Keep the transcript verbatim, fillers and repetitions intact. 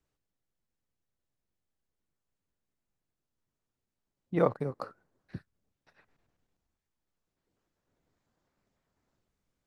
Yok yok.